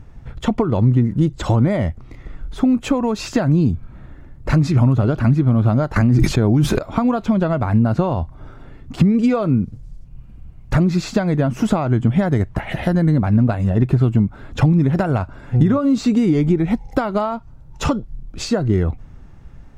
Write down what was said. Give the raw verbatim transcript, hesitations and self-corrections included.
첩보를 넘기기 전에 송철호 시장이 당시 변호사죠. 당시 변호사가 당시 저 울스 황우라 청장을 만나서 김기현 당시 시장에 대한 수사를 좀 해야 되겠다. 해야 되는 게 맞는 거 아니냐. 이렇게 해서 좀 정리를 해달라. 음. 이런 식의 얘기를 했다가 첫 시작이에요.